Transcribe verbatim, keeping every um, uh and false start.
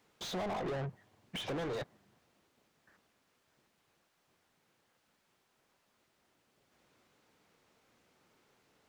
نص ملعب يعني مش ثمانية.